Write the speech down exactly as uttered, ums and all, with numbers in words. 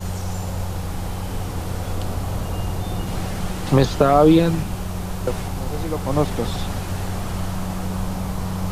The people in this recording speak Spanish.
Me estaba viendo, no sé si lo conozcas.